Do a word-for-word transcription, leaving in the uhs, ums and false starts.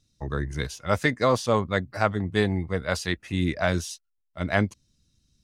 longer exist. And I think also like having been with S A P as an entity